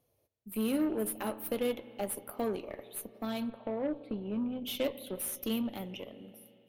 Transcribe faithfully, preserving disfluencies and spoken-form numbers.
"View" was outfitted as a collier, supplying coal to Union ships with steam engines.